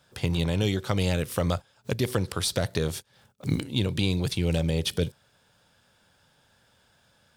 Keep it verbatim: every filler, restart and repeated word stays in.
opinion. I know you're coming at it from a, a different perspective, you know, being with U N M H, but